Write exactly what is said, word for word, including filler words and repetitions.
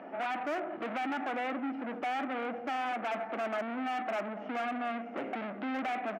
ratos, pues van a poder disfrutar de esta gastronomía, tradiciones, cultura que